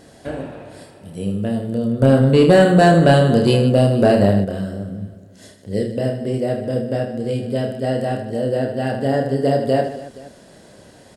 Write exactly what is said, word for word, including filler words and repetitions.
Bim bam bum bam bi bam bam bam bim bam ba dam bam. Bim bam bi dab dab dab dab dab dab dab dab dab dab dab dab.